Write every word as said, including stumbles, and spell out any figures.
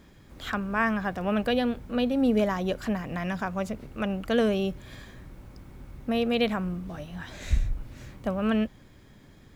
ทำบ้างค่ะแต่ว่ามันก็ยังไม่ได้มีเวลาเยอะขนาดนั้นนะคะเพราะมันก็เลยไม่ไม่ได้ทำบ่อยค่ะแต่ว่ามัน